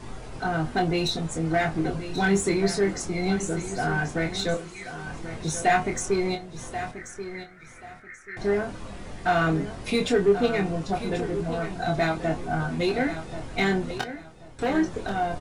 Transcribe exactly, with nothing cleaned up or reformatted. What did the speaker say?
uh, foundations in graphic. One is the user experience, as uh, Greg showed, the staff experience, the staff experience, staff experience. Um, future grouping, and we'll talk a little bit more about that uh, later. And fourth. Uh,